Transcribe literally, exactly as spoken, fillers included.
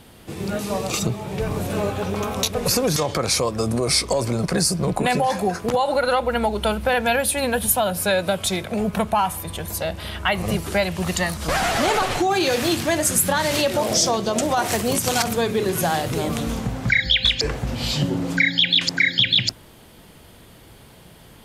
Samo ću da opereš ovdje, da budeš ozbiljno prisutno u kuću. Ne mogu, u ovu garderobu ne mogu to da perem, jer već vidim da će sva da se, znači, upropastit ću se. Ajde ti peri, budi džentlmen. Nema koji od njih mene sa strane nije pokušao da muva kad nismo nas dvoje bili zajedno.